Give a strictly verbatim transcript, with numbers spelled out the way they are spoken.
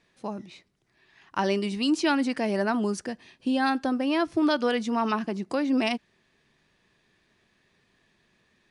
Forbes. Além dos vinte anos de carreira na música, Rihanna também é a fundadora de uma marca de cosméticos